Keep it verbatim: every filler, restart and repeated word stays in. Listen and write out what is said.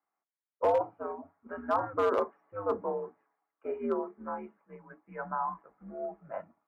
Also, the number of syllables scales nicely with the amount of movement.